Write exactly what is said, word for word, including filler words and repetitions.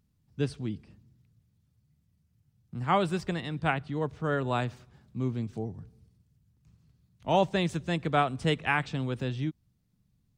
this week? And how is this going to impact your prayer life moving forward? All things to think about and take action with as you